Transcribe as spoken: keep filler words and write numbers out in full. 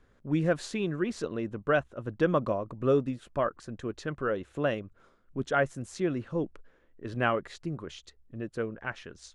We have seen recently the breath of a demagogue blow these sparks into a temporary flame, which I sincerely hope is now extinguished in its own ashes.